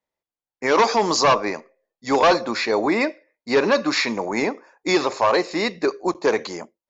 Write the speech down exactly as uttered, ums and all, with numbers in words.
Iruḥ umẓabi, yuɣal-d ucawi, yerna-d ucenwi, iḍfer-it-id utergi.